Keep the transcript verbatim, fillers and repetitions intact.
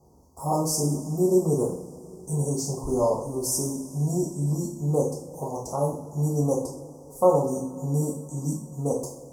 can't say millimeter in Haitian Creole. You will say millimètre. One more time, millimètre. Finally, millimètre.